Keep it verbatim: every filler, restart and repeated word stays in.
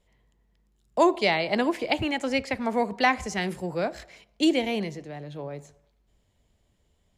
Ook jij, en daar hoef je echt niet net als ik zeg maar voor geplaagd te zijn vroeger. Iedereen is het wel eens ooit.